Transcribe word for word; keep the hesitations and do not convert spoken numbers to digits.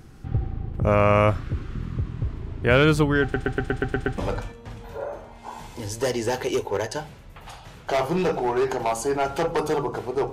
Uh, yeah, that is a weird. Yanzu dadi zaka iya korata? Kafin na kore ka ma sai na tabbatar baka fita